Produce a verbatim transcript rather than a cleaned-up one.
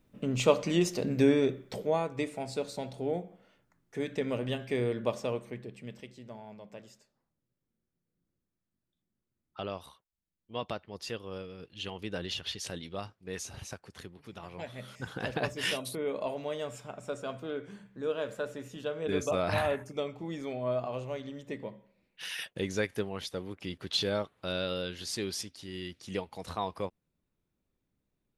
Une shortlist de trois défenseurs centraux que tu aimerais bien que le Barça recrute. Tu mettrais qui dans, dans ta liste? Alors, moi, pas te mentir, euh, j'ai envie d'aller chercher Saliba, mais ça, ça coûterait beaucoup d'argent. Ouais, ça, je pense que c'est un peu hors moyen. Ça, ça, c'est un peu le rêve. Ça, c'est si jamais le C'est ça. Barça, tout d'un coup, ils ont euh, argent illimité, quoi. Exactement, je t'avoue qu'il coûte cher. Euh, je sais aussi qu'il est, qu'il est en contrat encore